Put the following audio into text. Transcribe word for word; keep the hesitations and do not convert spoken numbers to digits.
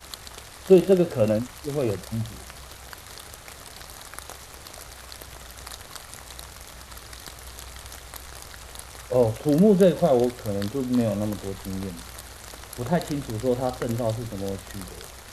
所以这个可能就会有冲突。哦，土木这一块我可能就没有那么多经验，不太清楚说它证照是怎么取得。